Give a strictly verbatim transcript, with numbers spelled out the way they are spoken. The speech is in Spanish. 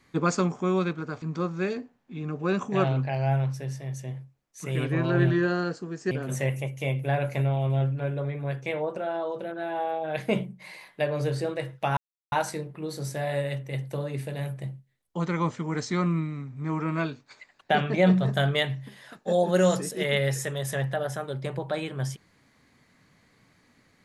te pasa un juego de plataforma en dos D y no pueden Claro, jugarlo cagaron, sí, sí, sí. porque Sí, no pues tienen la obvio. habilidad Sí, suficiente. pues Claro. es que, es que claro, es que no, no, no es lo mismo, es que otra, otra la, la concepción de espacio incluso, o sea, este, es todo diferente. Otra configuración neuronal. También, pues también. Oh, bro, Sí. eh, se me, se me está pasando el tiempo para irme, así